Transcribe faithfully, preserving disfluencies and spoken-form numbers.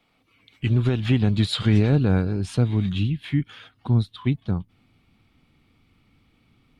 Une nouvelle ville industrielle, Zavoljie, fut construite.